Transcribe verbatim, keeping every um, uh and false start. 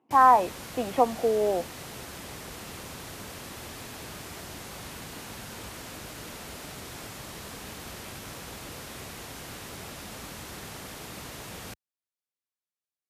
ใช่สีชมพู